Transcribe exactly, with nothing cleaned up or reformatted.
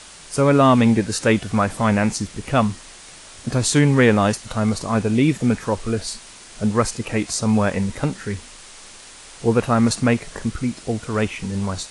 So alarming did the state of my finances become, that I soon realized that I must either leave the metropolis and rusticate somewhere in the country, or that I must make a complete alteration in my